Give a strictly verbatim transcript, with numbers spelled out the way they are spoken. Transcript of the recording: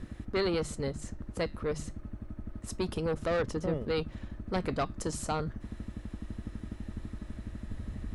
Biliousness, said Chris, speaking authoritatively, oh. like a doctor's son.